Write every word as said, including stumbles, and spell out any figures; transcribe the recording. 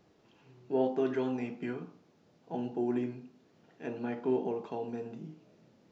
Walter John Napier Ong Poh Lim and Michael Olcomendy